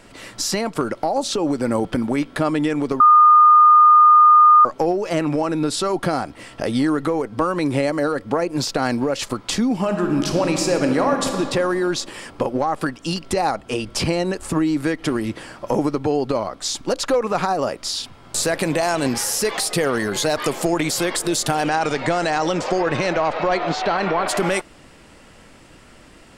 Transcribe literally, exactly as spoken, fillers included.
Samford also with an open week, coming in with a oh and one in the SoCon. A year ago at Birmingham, Eric Breitenstein rushed for two hundred twenty-seven yards for the Terriers, but Wofford eked out a ten three victory over the Bulldogs. Let's go to the highlights. Second down and six, Terriers at the forty-six, this time out of the gun. Allen, forward handoff. Breitenstein wants to make